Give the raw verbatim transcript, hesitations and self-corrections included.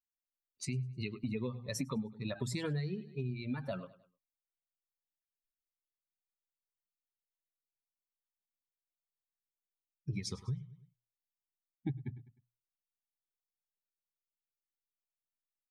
Sí, llegó, y llegó, así como que la pusieron ahí y mátalo. Y eso fue.